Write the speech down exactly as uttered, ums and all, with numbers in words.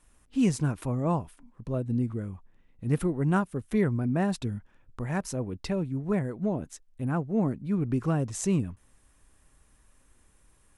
"He is not far off," replied the Negro, "and if it were not for fear of my master, perhaps I would tell you where at once, and I warrant you would be glad to see him."